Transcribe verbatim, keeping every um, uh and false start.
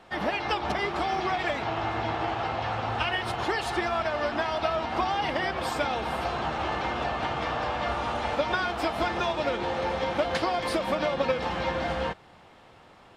They've hit the peak already, and it's Cristiano Ronaldo by himself. The man's a phenomenon. The club's a phenomenon.